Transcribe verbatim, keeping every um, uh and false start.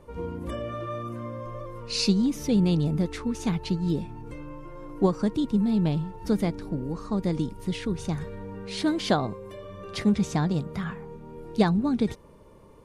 十一岁那年的初夏之夜，我和弟弟妹妹坐在土屋后的李子树下，双手撑着小脸蛋儿，仰望着